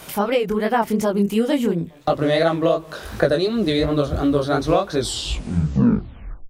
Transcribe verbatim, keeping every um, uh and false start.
febrer durarà fins al vint-i-u de juny. El primer gran bloc que tenim, dividim en dos, en dos grans blocs, és